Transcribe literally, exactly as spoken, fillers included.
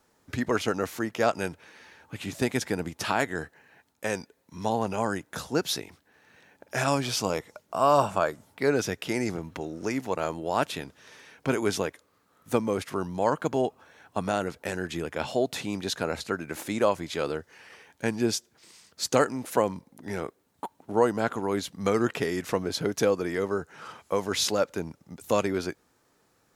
People are starting to freak out, and then like you think it's going to be Tiger, and Molinari clips him. And I was just like, oh my goodness, I can't even believe what I'm watching. But it was like the most remarkable amount of energy. Like a whole team just kind of started to feed off each other, and just starting from, you know, Rory McIlroy's motorcade from his hotel that he over overslept and thought he was